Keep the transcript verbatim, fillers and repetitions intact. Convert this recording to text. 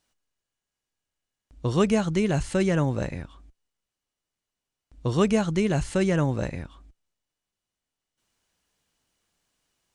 Regardez la feuille à l'envers. Regardez la feuille à l'envers.